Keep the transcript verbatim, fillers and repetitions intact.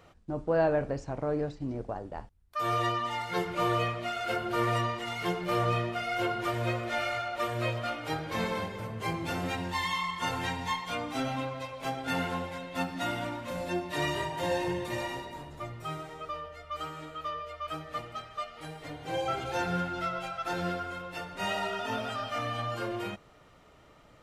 No puede haber desarrollo sin igualdad.